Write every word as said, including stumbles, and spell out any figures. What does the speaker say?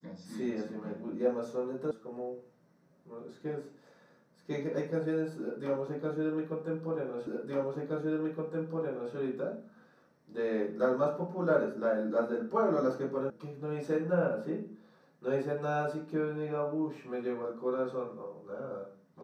Así sí, es, así me, y además son letras como, es que es, es que hay canciones, digamos, hay canciones muy contemporáneas, digamos, hay canciones muy contemporáneas ahorita, de las más populares, la, las del pueblo, las que ponen, que no dicen nada, ¿sí? No dicen nada así que yo diga, uff, me llegó al corazón, no, nada.